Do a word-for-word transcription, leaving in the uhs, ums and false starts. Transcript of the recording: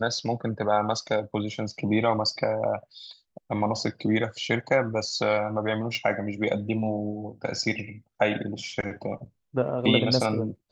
ناس ممكن تبقى ماسكة بوزيشنز كبيرة وماسكة مناصب كبيرة في الشركة، بس آه، ما بيعملوش حاجة، مش بيقدموا تأثير حقيقي للشركة. ده اغلب في الناس مثلا. كده.